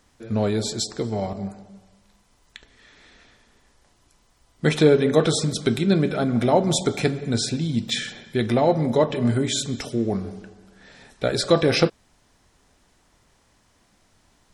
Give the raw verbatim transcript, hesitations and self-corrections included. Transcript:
Neues ist geworden. Ich möchte den Gottesdienst beginnen mit einem Glaubensbekenntnislied. Wir glauben Gott im höchsten Thron. Da ist Gott der Schöpfer